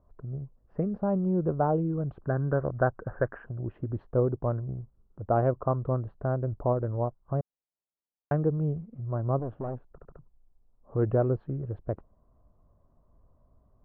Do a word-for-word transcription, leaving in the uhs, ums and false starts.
to me. Since I knew the value and splendor of that affection which he bestowed upon me, but I have come to understand and pardon what I anger me in my mother's life, her jealousy, respect.